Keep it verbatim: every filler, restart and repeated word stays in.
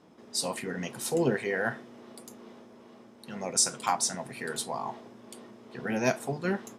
So if you were to make a folder here, you'll notice that it pops in over here as well. Get rid of that folder,